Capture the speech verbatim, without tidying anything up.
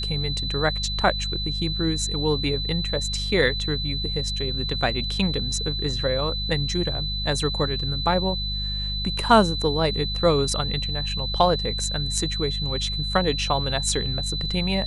came into direct touch with the Hebrews, it will be of interest here to review the history of the divided kingdoms of Israel and Judah, as recorded in the Bible, because of the light it throws on international politics and the situation which confronted Shalmaneser in Mesopotamia